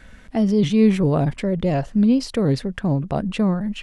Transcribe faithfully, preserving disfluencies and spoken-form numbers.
As is usual after a death, many stories were told about George.